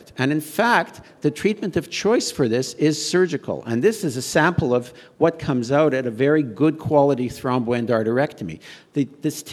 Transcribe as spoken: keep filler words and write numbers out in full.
And in fact, the treatment of choice for this is surgical. And this is a sample of what comes out at a very good quality thromboendarterectomy. The, this